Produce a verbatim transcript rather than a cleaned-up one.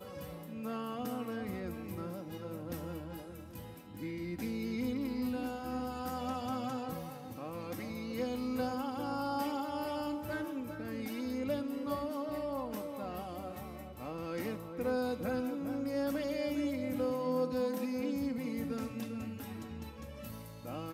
നാളെയെന്ന ഭീതിയില്ല, ഭാവിയെല്ലാം തൻ കയ്യിലെന്നോർത്താൽ ആയത്ര ധന്യമേ ഈ ലോക ജീവിതം.